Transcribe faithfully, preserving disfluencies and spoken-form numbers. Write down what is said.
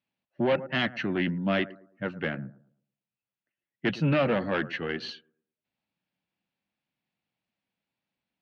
what actually might have been. It's not a hard choice.